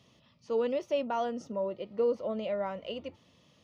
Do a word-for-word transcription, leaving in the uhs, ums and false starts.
So when we say balance mode, it goes only around eighty